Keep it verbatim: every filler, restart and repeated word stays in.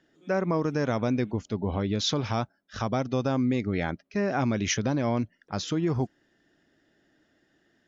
در مورد روند گفتگوهای صلح خبر دادم میگویند که عملی شدن آن از سوی حکومت